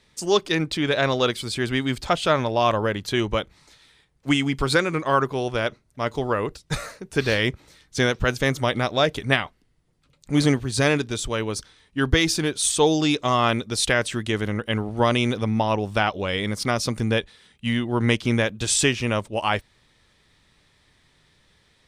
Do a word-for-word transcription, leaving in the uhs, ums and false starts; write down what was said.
Let's look into the analytics for the series. We, we've touched on it a lot already, too, but we, we presented an article that Michael wrote today saying that Preds fans might not like it. Now, the reason we presented it this way was you're basing it solely on the stats you're given and, and running the model that way, and it's not something that you were making that decision of, well, I